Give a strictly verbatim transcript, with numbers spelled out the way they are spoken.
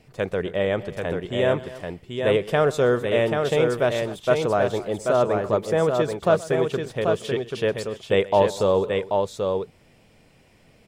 ten thirty a m to ten p m They counter-serve and chain special, specializing in sub and club sandwiches, plus signature potato chips. They also, they also